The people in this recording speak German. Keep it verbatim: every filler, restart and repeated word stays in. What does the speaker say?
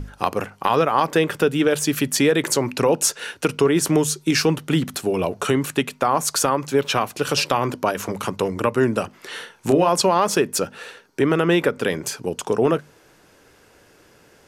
Aber aller angedenkten Diversifizierung zum Trotz, der Tourismus ist und bleibt wohl auch künftig das gesamtwirtschaftliche Standbein vom Kanton Graubünden. Wo also ansetzen? Bei einem Megatrend, wo die Corona